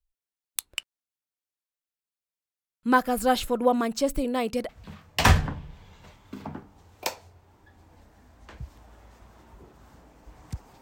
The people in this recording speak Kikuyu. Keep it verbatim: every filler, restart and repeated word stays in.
Marcus Rashford wa Manchester United